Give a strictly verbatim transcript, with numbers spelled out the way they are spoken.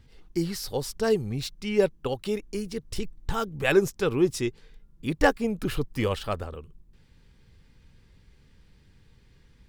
এই সসটায় মিষ্টি আর টকের এই যে ঠিকঠাক ব্যালেন্সটা রয়েছে, এটা কিন্তু সত্যিই অসাধারণ।